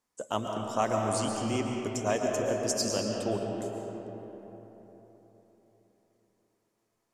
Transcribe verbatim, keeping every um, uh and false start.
Das Amt im Prager Musikleben bekleidete er bis zu seinem Tod.